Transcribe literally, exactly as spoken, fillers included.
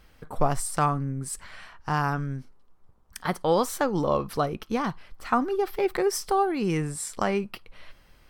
request songs. Um, I'd also love, like, yeah, tell me your fave ghost stories. Like,